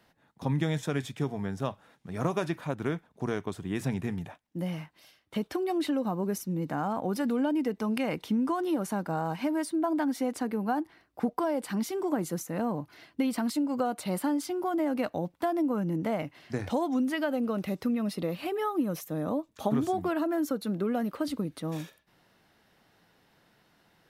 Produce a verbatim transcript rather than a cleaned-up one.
검경의 수사를 지켜보면서 여러 가지 카드를 고려할 것으로 예상이 됩니다. 네, 대통령실로 가보겠습니다. 어제 논란이 됐던 게 김건희 여사가 해외 순방 당시에 착용한 고가의 장신구가 있었어요. 근데 이 장신구가 재산 신고 내역에 없다는 거였는데 네. 더 문제가 된 건 대통령실의 해명이었어요. 번복을 그렇습니다. 하면서 좀 논란이 커지고 있죠.